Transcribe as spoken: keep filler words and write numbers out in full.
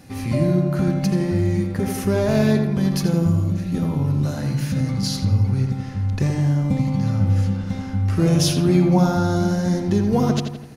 If you could take a fragment of your life and slow it down enough, press rewind and watch